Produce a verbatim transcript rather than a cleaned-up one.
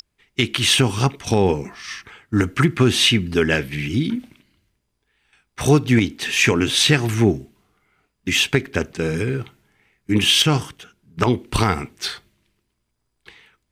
et qui se rapproche le plus possible de la vie, produite sur le cerveau du spectateur une sorte d'empreinte.